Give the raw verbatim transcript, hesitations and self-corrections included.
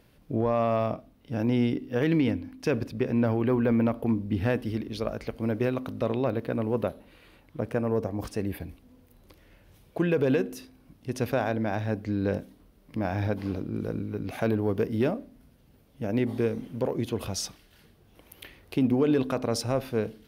ويعني علميا ثابت بأنه لو لم نقم بهذه الإجراءات اللي قمنا بها لا قدر الله لكان الوضع لكان الوضع مختلفا. كل بلد يتفاعل مع هذا مع هذه الحالة الوبائية يعني برؤيته الخاصة. كاين دول اللي لقات راسها في